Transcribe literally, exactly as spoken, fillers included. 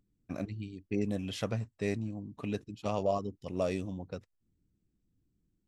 انهي فين اللي شبه التاني، وكل اتنين شبه بعض تطلعيهم وكده.